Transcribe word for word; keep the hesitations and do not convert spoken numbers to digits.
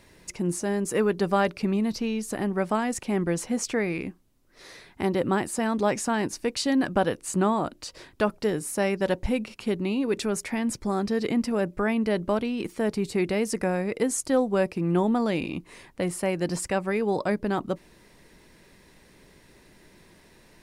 Concerns it would divide communities and revise Canberra's history. And it might sound like science fiction, but it's not. Doctors say that a pig kidney, which was transplanted into a brain-dead body thirty-two days ago, is still working normally. They say the discovery will open up the